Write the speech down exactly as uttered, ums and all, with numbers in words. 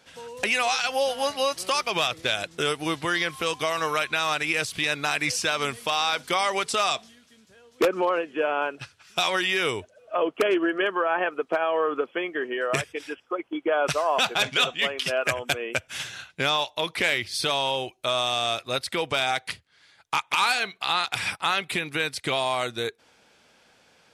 You know, I, well, well, let's talk about that. Uh, we're bringing Phil Garner right now on E S P N ninety-seven point five. Gar, what's up? Good morning, John. How are you? Okay, remember, I have the power of the finger here. I can just click you guys off if you're going to blame that on me. No, okay, so uh, let's go back. I, I'm I, I'm convinced, Gar, that